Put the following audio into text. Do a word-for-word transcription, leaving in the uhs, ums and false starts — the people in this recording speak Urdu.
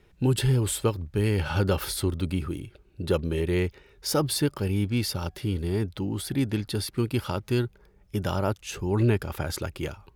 مجھے اس وقت بے حد افسردگی ہوئی جب میرے سب سے قریبی ساتھی نے دوسری دلچسپیوں کی خاطر ادارہ چھوڑنے کا فیصلہ کیا۔